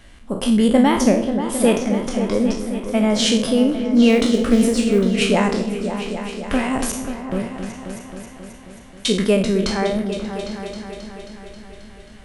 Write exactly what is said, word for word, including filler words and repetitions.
"What can be the matter?" said an attendant, and as she came near to the prince's room, she added, "Perhaps..." She began to retire.